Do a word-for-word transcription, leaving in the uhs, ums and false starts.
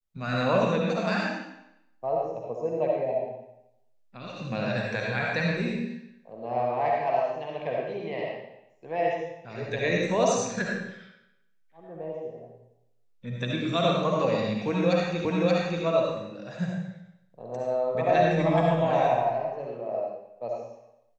ما انا واخدك بقى معايا. خلاص افاصل لك يعني. اه، ما انت معاك تعمل ايه؟ انا معاك على اساس ان احنا خارجين يعني. بس ماشي اه، انت اللي جاي انت. تفاصل. يا عم ماشي يا عم. انت ليك غرض برضه، يعني كل واحد ليه كل واحد ليه غرض في ال... انا غرضي بتأدي بصراحة ان مهمة انا معينة. انزل. بس